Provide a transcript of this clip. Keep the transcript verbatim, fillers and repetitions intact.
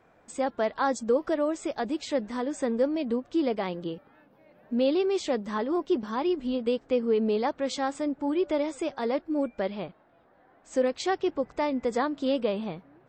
समस्या पर आज दो करोड़ से अधिक श्रद्धालु संगम में डुबकी लगाएंगे। मेले में श्रद्धालुओं की भारी भीड़ देखते हुए मेला प्रशासन पूरी तरह से अलर्ट मोड पर है। सुरक्षा के पुख्ता इंतजाम किए गए हैं।